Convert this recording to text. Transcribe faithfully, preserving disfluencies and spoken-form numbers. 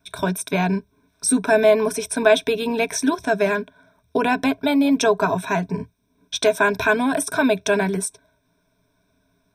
gekreuzt werden. Superman muss sich zum Beispiel gegen Lex Luthor wehren oder Batman den Joker aufhalten. Stefan Pannor ist Comic-Journalist.